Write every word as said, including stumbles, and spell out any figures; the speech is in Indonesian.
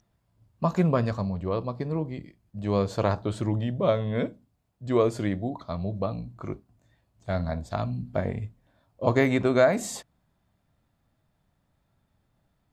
Makin banyak kamu jual, makin rugi. Jual seratus rugi banget, jual seribu kamu bangkrut. Jangan sampai. Oke gitu guys.